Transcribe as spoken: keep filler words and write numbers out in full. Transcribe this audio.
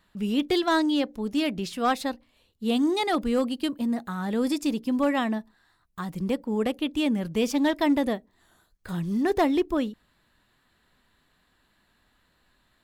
വീട്ടിൽ വാങ്ങിയ പുതിയ ഡിഷ് വാഷർ എങ്ങനെ ഉപയോഗിക്കും എന്ന് ആലോചിച്ചിരിക്കുമ്പോഴാണ് അതിന്റെ കൂടെ കിട്ടിയ നിർദ്ദേശങ്ങൾ കണ്ടത്. കണ്ണു തള്ളിപ്പോയി.